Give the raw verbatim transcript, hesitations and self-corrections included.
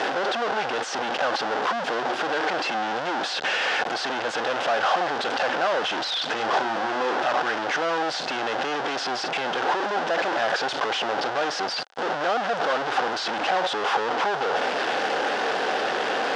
ultimately get City Council approval for their continued use. The city has identified hundreds of technologies. They include remote operating drones, D N A databases, and equipment that can access personal devices, but none have gone before the City Council for approval.